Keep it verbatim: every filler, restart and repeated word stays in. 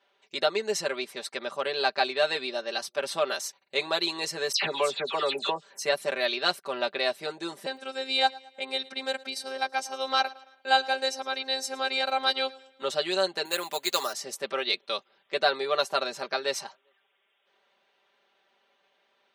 y también de servicios que mejoren la calidad de vida de las personas. En Marín, ese desembolso económico se hace realidad con la creación de un centro de día en el primer piso de la Casa do Mar. La alcaldesa marinense María Ramallo nos ayuda a entender un poquito más este proyecto. ¿Qué tal? Muy buenas tardes, alcaldesa.